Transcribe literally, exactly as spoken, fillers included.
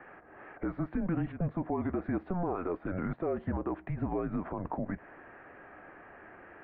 Es ist den Berichten zufolge das erste Mal, dass in Österreich jemand auf diese Weise von Covid